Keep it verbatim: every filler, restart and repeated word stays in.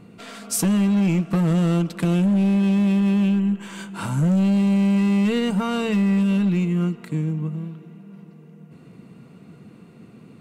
से लिपट कर हाय हाय अली अकबर।